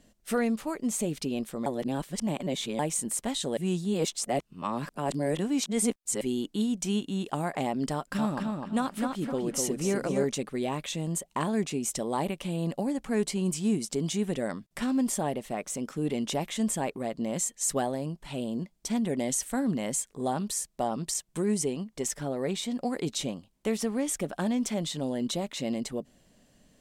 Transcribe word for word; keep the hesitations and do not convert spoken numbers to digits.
For important safety information, license special that dot com. Not for people with severe allergic reactions, allergies to lidocaine, or the proteins used in Juvederm. Common side effects include injection site redness, swelling, pain, tenderness, firmness, lumps, bumps, bruising, discoloration, or itching. There's a risk of unintentional injection into a